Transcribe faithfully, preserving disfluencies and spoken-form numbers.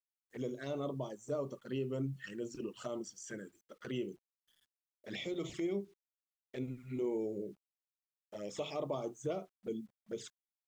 إلى الآن أربع أجزاء وتقريبا هينزلوا الخامس السنة دي تقريبا. الحلو فيه إنه صح أربع أجزاء بس